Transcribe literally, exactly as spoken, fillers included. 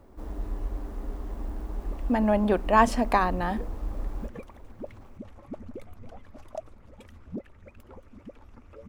มันวันหยุดราชการนะ